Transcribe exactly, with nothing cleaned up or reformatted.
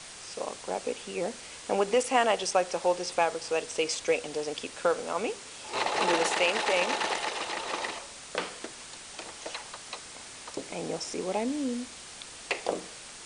So I'll grab it here. And with this hand, I just like to hold this fabric so that it stays straight and doesn't keep curving on me. And do the same thing. And you'll see what I mean.